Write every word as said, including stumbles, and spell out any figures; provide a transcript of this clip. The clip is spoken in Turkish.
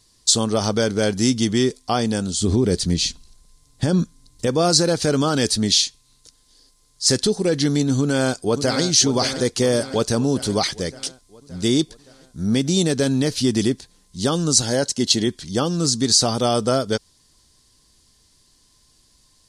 Sonra haber verdiği gibi aynen zuhur etmiş. Hem Ebu Zer'e ferman etmiş. "Setuhrecu min huna ve ta'işu vahdeke ve temutu vahdek" deyip Medine'den nefyedilip yalnız hayat geçirip yalnız bir sahrada ve